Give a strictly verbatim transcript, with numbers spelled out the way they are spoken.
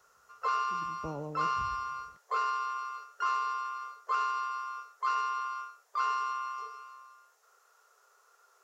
Балова.